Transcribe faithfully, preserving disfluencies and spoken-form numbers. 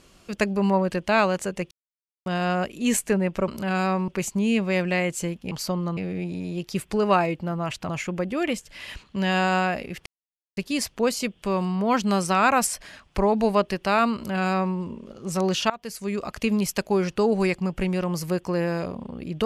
так би мовити, та, але це такі е, істини про е, пісні, виявляється, які, сон, які впливають на наш, та, нашу бадьорість. Е, В такий спосіб можна зараз пробувати та, е, залишати свою активність такою ж довго, як ми, приміром, звикли і до